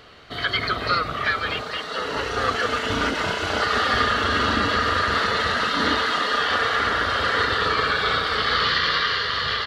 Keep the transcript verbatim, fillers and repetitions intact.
Can you confirm how many people are on board your balloon?